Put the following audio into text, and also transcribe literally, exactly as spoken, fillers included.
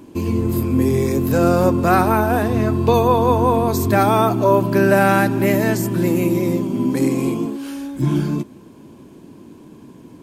Give me the Bible, star of gladness gleaming.